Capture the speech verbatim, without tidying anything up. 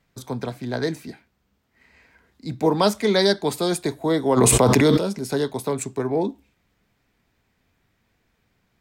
contra Filadelfia. Y por más que le haya costado este juego a los Patriotas, les haya costado el Super Bowl,